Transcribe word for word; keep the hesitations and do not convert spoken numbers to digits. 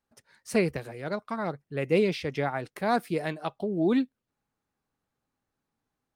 سيتغير القرار. لدي الشجاعة الكافية أن أقول